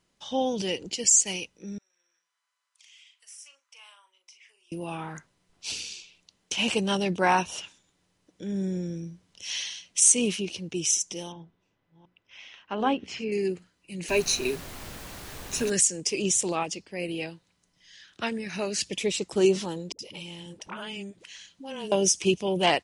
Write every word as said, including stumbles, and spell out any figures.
hold it and just say, mm. Sink down into who you are. Take another breath. Mm. See if you can be still. I'd like to invite you to listen to East Logic Radio. I'm your host, Patricia Cleveland, and I'm one of those people that